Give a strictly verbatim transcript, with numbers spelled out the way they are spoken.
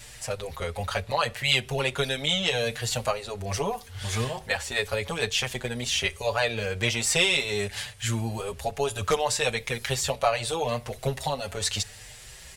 Ça donc euh, concrètement. Et puis pour l'économie, euh, Christian Parizeau, bonjour. Bonjour. Merci d'être avec nous. Vous êtes chef économiste chez Aurel B G C. Et je vous propose de commencer avec Christian Parizeau hein, pour comprendre un peu ce qui se passe.